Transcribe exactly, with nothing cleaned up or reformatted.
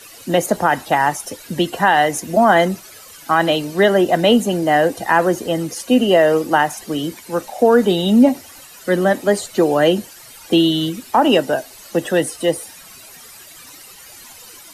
missed a podcast because, one, on a really amazing note, I was in studio last week recording Relentless Joy, the audiobook, which was just